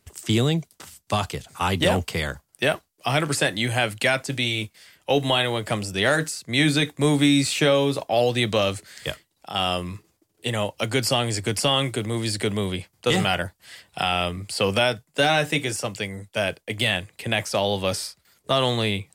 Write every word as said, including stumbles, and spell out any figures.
feeling, fuck it. I don't yeah. care. Yeah, one hundred percent. You have got to be open-minded when it comes to the arts, music, movies, shows, all the above. Yeah. Um, you know, a good song is a good song. Good movie is a good movie. Doesn't yeah. matter. Um, so that, that I think is something that, again, connects all of us, not only